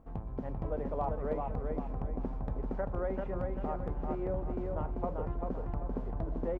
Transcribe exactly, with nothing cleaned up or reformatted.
and political operation. Its preparations are concealed, not published. Its mistakes